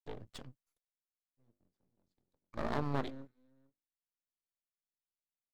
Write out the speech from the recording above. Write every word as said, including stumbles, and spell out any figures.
ってなっちゃう。まあ、あんまり